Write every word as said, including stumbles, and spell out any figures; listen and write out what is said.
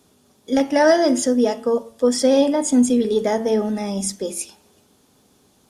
La clave del zodiaco posee la sensibilidad de una especie.